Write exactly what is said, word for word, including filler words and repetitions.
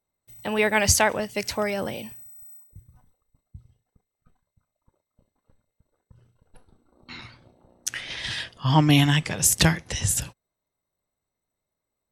And we are going to start with Victoria Lane. Oh man, I gotta start this.